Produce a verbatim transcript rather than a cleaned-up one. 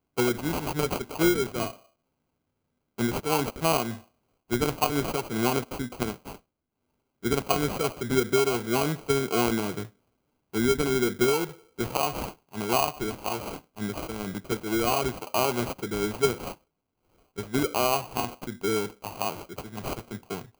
So the juice is going to clear this up. When the storms come, they're going to find themselves in one of two camps. They're going to find themselves to be a builder of one thing or another. So you're going to either build the house on the rock or the house on the sand, because the reality for all of us today is this. Is we all have to build a house. This is my second thing.